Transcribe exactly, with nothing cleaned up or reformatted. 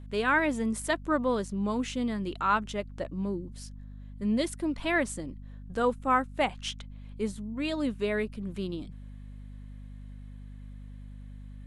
They are as inseparable as motion and the object that moves. And this comparison, though far-fetched, is really very convenient.